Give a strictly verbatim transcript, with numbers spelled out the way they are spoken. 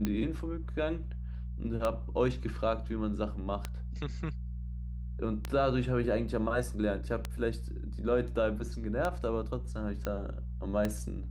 die Info gegangen und habe euch gefragt, wie man Sachen macht. Und dadurch habe ich eigentlich am meisten gelernt. Ich habe vielleicht die Leute da ein bisschen genervt, aber trotzdem habe ich da am meisten